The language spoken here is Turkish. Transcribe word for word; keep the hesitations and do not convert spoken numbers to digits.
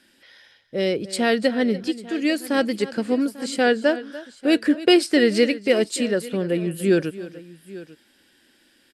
Eee, içeride, hani, dik duruyor, sadece kafamız dışarıda. Böyle kırk beş derecelik bir açıyla sonra yüzüyoruz.